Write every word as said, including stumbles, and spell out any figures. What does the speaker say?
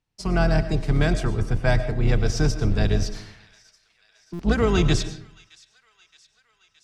Also not acting commensurate with the fact that we have a system that is literally dis